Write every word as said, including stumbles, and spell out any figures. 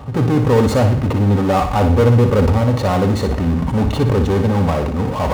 ത്തെ പ്രോത്സാഹിപ്പിക്കുന്നതിനുള്ള അക്ബറിന്റെ പ്രധാന ചാലകശക്തിയും മുഖ്യ പ്രചോദനവുമായിരുന്നു അവ.